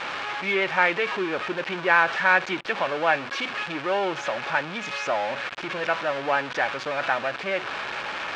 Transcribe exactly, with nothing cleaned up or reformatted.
วี เอ ไทยได้คุยกับคุณอภิญญาทาจิตเจ้าของรางวัล Tip Hero สองพันยี่สิบสองที่เพิ่งได้รับรางวัลจากกระทรวงการต่างประเทศ